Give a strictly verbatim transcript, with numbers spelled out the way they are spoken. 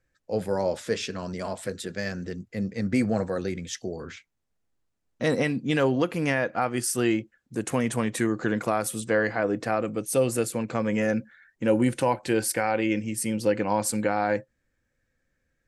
overall efficient on the offensive end and, and, and be one of our leading scorers. And, and, you know, looking at obviously the twenty twenty-two recruiting class was very highly touted, but so is this one coming in. You know, we've talked to Scotty and he seems like an awesome guy.